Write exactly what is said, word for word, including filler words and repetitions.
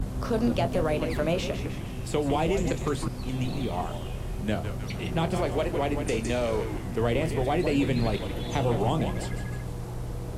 couldn't get the right information. So why didn't the person in the E R know? Not just like, why, did, why didn't they know the right answer, but why did they even like have a wrong answer?